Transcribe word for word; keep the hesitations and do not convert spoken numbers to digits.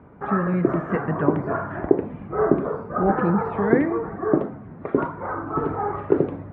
Julius has set the dogs off, walking through.